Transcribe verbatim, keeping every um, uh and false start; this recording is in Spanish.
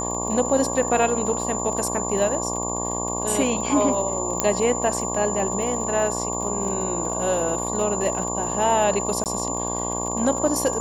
¿No puedes preparar un dulce en pocas cantidades? Sí. Uh, o galletas y tal de almendras y con uh, flor de azahar y cosas así. No puedes